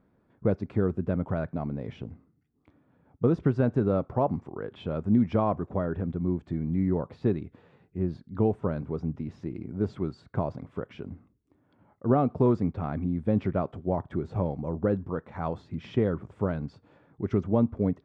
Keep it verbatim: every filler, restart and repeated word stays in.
who had secured the Democratic nomination. But this presented a problem for Rich. Uh, the new job required him to move to New York City. His girlfriend was in D C This was causing friction. Around closing time, he ventured out to walk to his home, a red brick house he shared with friends, which was one point